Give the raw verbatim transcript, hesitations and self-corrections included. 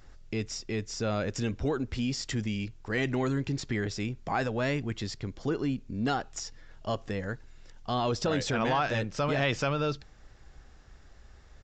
It's it's uh, it's an important piece to the Grand Northern Conspiracy, by the way, which is completely nuts up there. Uh, I was telling right. Sir and Matt a lot, that and some, yeah. hey, some of those